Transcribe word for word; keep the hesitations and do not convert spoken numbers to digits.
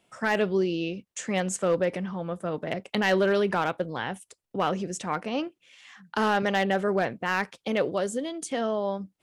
incredibly transphobic and homophobic. And I literally got up and left while he was talking. Um, and I never went back. And it wasn't until